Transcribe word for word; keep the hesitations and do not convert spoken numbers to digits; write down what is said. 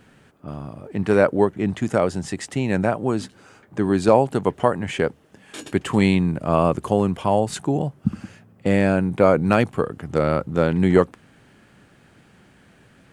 uh, into that work in two thousand sixteen, and that was the result of a partnership between uh, the Colin Powell School and uh, NYPIRG, the, the New York